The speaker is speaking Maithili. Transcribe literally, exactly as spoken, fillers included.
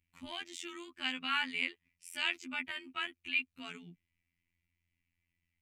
खोज शुरू करबा लेल सर्च बटन पर क्लिक करू।